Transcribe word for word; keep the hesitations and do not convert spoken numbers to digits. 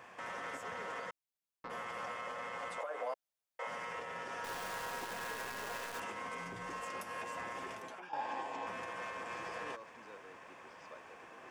It's quite long.